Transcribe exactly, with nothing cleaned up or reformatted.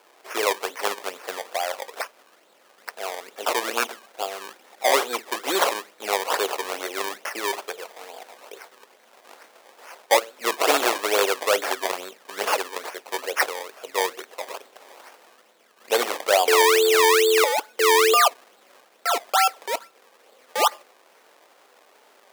feel the drinking from the fire hose. Um, and so we need, um, as we produce, you know, social media, we need tools for the analysis. But the changes the way the plugs are going, initially was the project, so a goal gets going. Let me just grab it.